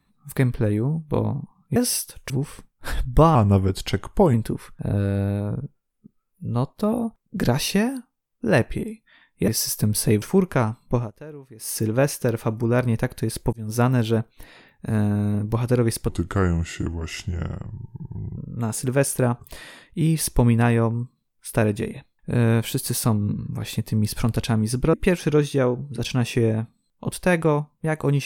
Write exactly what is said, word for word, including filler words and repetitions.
w gameplayu, bo jest człów, ba, nawet checkpointów, e, no to gra się lepiej. Jest system save, czwórka bohaterów, jest Sylwester, fabularnie tak to jest powiązane, że e, bohaterowie spotykają się właśnie na Sylwestra i wspominają stare dzieje. E, wszyscy są właśnie tymi sprzątaczami zbroi. Pierwszy rozdział zaczyna się od tego, jak oni